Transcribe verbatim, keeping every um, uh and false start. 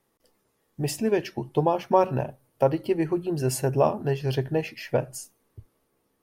Myslivečku, to máš marné, tady tě vyhodím ze sedla, než řekneš švec.